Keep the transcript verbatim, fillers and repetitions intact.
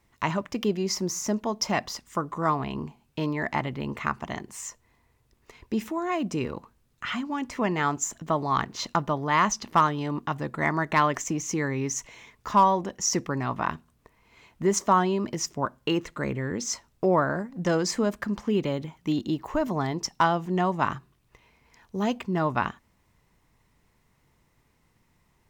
I hope to give you some simple tips for growing in your editing competence. Before I do, I want to announce the launch of the last volume of the Grammar Galaxy series called Supernova. This volume is for eighth graders or those who have completed the equivalent of Nova. Like Nova,